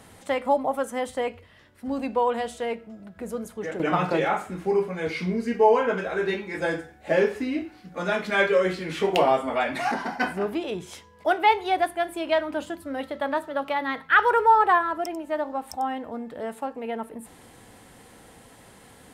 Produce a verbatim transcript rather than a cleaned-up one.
Hashtag Homeoffice, Hashtag Smoothie Bowl, Hashtag gesundes Frühstück. Ja, dann macht ihr erst ein Foto von der Smoothie Bowl, damit alle denken, ihr seid healthy. Und dann knallt ihr euch den Schokohasen rein. So wie ich. Und wenn ihr das Ganze hier gerne unterstützen möchtet, dann lasst mir doch gerne ein Abonnement da. Würde ich mich sehr darüber freuen. Und äh, folgt mir gerne auf Instagram.